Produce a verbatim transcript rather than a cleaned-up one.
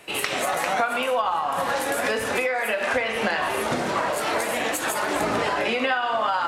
from you all, the spirit of Christmas. You know, uh,